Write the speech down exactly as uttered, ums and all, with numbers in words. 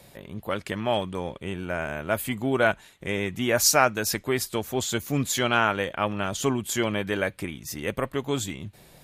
in qualche modo il, la figura eh, di Assad, se questo fosse funzionale a una soluzione della crisi. È proprio così?